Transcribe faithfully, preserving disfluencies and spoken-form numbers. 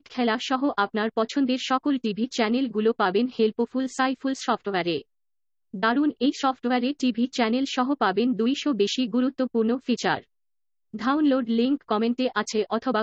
খেলা সহ আপনার পছন্দের সকল টিভি চ্যানেলগুলো পাবেন হেল্পফুল সাইফুল সফটওয়্যারে। দারুণ এই সফটওয়্যারে টিভি চ্যানেল সহ পাবেন দুইশো বেশি গুরুত্বপূর্ণ ফিচার। ডাউনলোড লিংক কমেন্টে আছে অথবা